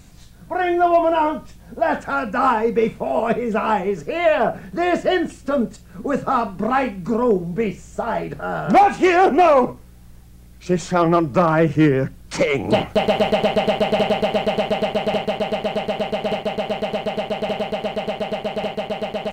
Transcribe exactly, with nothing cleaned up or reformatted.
Bring the woman out! Let her die before his eyes, here, this instant, with her bridegroom beside her. Not here, no! She shall not die here, king.